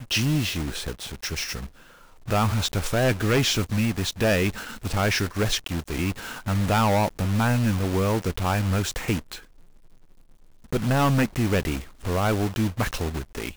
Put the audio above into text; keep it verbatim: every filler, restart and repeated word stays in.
Jesu, said Sir Tristram, thou hast a fair grace of me this day, that I should rescue thee, and thou art the man in the world that I most hate. But now make thee ready, for I will do battle with thee.